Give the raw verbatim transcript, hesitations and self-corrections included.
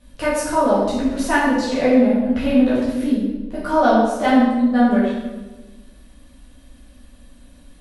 Cat's collar to be presented to the owner on payment of the fee. The collar was stamped and numbered.